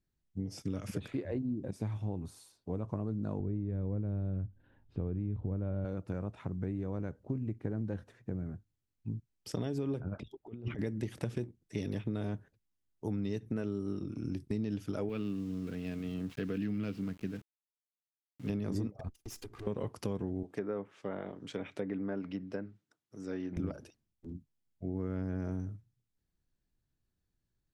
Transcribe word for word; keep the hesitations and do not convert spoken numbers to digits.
بس لا مبقاش فكرة. فيه اي اسلحه خالص، ولا قنابل نوويه، ولا صواريخ، ولا طيارات حربيه، ولا كل الكلام ده اختفي تماما. بس انا عايز اقول لك، أنا- لو كل الحاجات دي اختفت، يعني احنا امنيتنا ال- الاتنين اللي في الاول يعني مش هيبقى ليهم لازمة كده. يعني اظن ليه؟ في استقرار اكتر وكده، فمش هنحتاج المال جدا زي مم. دلوقتي. و